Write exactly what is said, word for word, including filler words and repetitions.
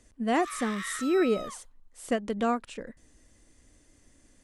"That sounds serious," said the doctor.